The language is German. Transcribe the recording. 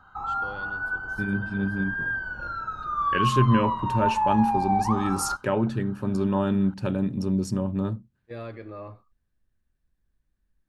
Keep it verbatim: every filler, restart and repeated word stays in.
Steuern und so. Das finde ich auch sehr Mhm. cool. Ja. Ja, das stellt mir auch brutal spannend vor, so ein bisschen so dieses Scouting von so neuen Talenten, so ein bisschen auch, ne? Ja, genau.